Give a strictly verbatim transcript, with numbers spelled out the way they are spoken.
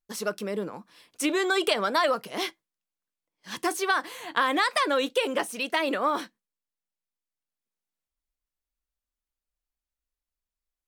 私が決めるの？自分の意見はないわけ？私はあなたの意見が知りたいの。